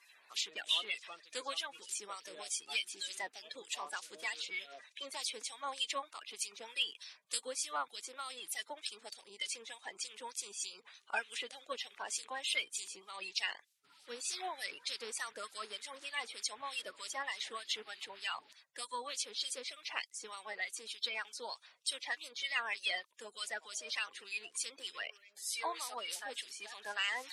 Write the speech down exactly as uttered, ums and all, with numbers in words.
老师表示，德国政府希望德国企业继续在本土创造附加值，并在全球贸易中保持竞争力。德国希望国际贸易在公平和统一的竞争环境中进行，而不是通过惩罚性关税进行贸易战。维希认为，这对像德国严重依赖全球贸易的国家来说至关重要。德国为全世界生产，希望未来继续这样做。就产品质量而言，德国在国际上处于领先地位。欧盟委员会主席冯德莱恩